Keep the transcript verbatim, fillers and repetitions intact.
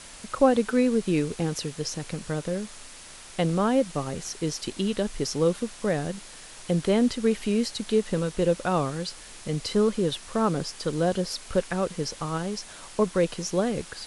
"I quite agree with you," answered the second brother, "and my advice is to eat up his loaf of bread, and then to refuse to give him a bit of ours until he has promised to let us put out his eyes or break his legs."